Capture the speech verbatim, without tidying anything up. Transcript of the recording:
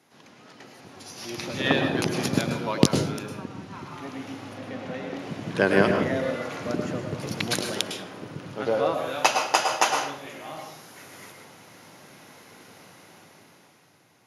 Daniel. Okay.